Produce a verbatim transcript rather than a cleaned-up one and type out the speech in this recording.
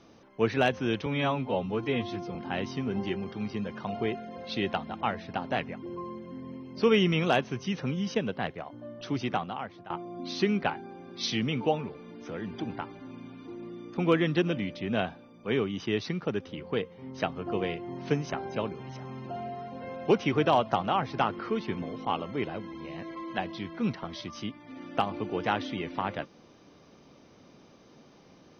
我是来自中央广播电视总台新闻节目中心的康辉，是党的二十大代表。作为一名来自基层一线的代表，出席党的二十大，深感使命光荣，责任重大。通过认真的履职呢，我有一些深刻的体会，想和各位分享交流一下。我体会到党的二十大科学谋划了未来五年乃至更长时期党和国家事业发展